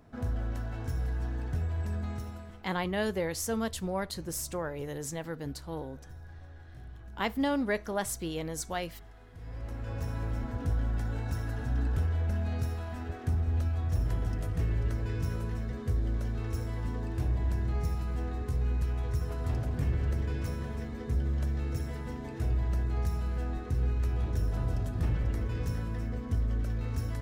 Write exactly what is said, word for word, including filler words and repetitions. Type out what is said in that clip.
And I know there is so much more to the story that has never been told. I've known Rick Gillespie and his wife